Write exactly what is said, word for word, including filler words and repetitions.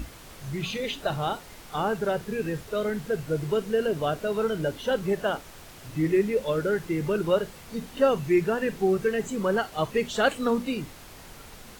विशेषतः आज रात्री रेस्टॉरंटचं गजबजलेलं वातावरण लक्षात घेता दिलेली ऑर्डर टेबलवर इतक्या वेगाने पोहोचण्याची मला अपेक्षाच नव्हती.